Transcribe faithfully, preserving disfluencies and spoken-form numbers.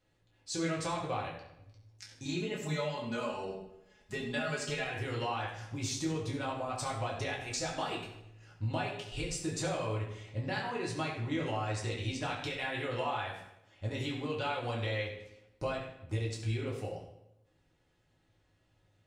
So we don't talk about it. Even if we all know that none of us get out of here alive, we still do not want to talk about death, except Mike. Mike hits the toad, and not only does Mike realize that he's not getting out of here alive, and that he will die one day, but that it's beautiful.